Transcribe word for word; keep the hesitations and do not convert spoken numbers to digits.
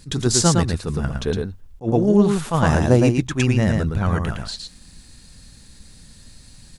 to the summit of the mountain, a wall of fire lay between them and paradise.